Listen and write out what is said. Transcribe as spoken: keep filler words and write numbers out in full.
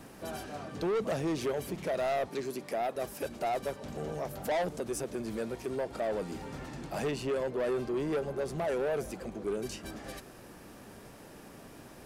Toda a região ficará prejudicada, afetada com a falta desse atendimento naquele local ali. A região do Ayanduí é uma das maiores de Campo Grande.